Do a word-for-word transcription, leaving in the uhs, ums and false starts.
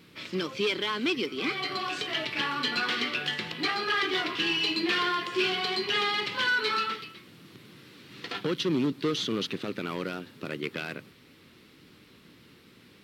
¿No cierra a mediodía? Ocho minutos son los que faltan ahora para llegar